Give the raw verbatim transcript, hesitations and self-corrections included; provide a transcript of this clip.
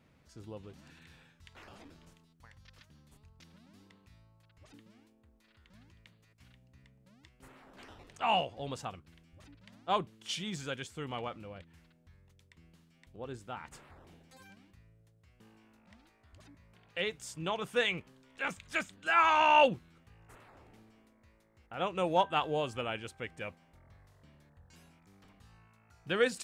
This is lovely. Oh, almost had him. Oh, Jesus, I just threw my weapon away. What is that? It's not a thing. Just, just, no! I don't know what that was that I just picked up. There is